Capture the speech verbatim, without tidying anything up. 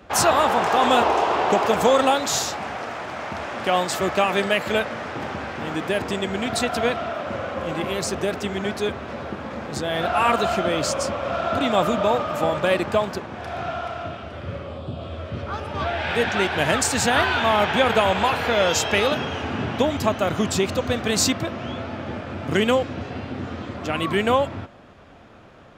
Van Damme kopt hem voorlangs. Kans voor K V Mechelen. In de dertiende minuut zitten we. In de eerste dertien minuten zijn aardig geweest. Prima voetbal van beide kanten. Dit leek me Hens te zijn, maar Bjardal mag uh, spelen. Dont had daar goed zicht op in principe. Bruno. Gianni Bruno.